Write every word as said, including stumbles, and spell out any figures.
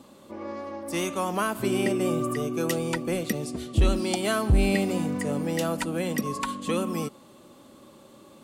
Take all my feelings, take away impatience. Show me I'm winning, tell me how to win this. Show me.